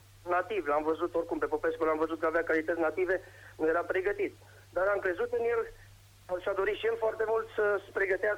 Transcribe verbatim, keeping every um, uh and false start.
nativ, l-am văzut oricum pe Popescu, l-am văzut că avea calități native, nu era pregătit. Dar am crezut în el, și-a dorit și el foarte mult să se pregătească